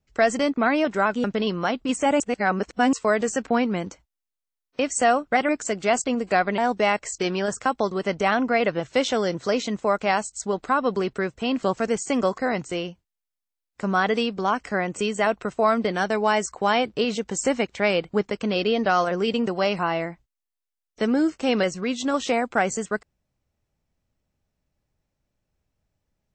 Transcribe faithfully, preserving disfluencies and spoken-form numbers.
President Mario Draghi's company might be setting the ground with funds for a disappointment. If so, rhetoric suggesting the government will back stimulus coupled with a downgrade of official inflation forecasts will probably prove painful for the single currency. Commodity block currencies outperformed an otherwise quiet Asia-Pacific trade, with the Canadian dollar leading the way higher. The move came as regional share prices recovered.